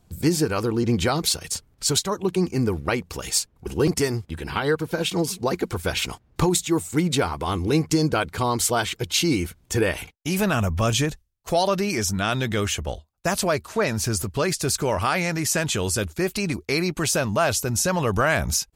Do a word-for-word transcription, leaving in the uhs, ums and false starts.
visit other leading job sites. So start looking in the right place. With LinkedIn, you can hire professionals like a professional. Post your free job on linkedin dot com slash achieve today. Even on a budget, quality is non-negotiable. That's why Quince is the place to score high-end essentials at fifty to eighty percent less than similar brands.